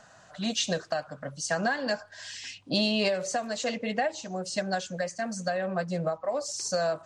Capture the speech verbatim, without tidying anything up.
личных, так и профессиональных. И в самом начале передачи мы всем нашим гостям задаем один вопрос.